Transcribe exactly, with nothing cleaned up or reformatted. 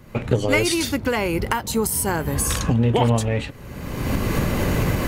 Lady of the Glade at your service. What?